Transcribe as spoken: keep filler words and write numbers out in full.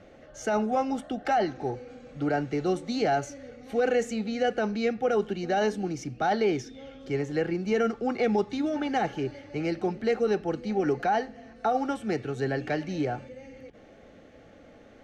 San Juan Ustucalco, durante dos días, fue recibida también por autoridades municipales, quienes le rindieron un emotivo homenaje en el complejo deportivo local a unos metros de la alcaldía.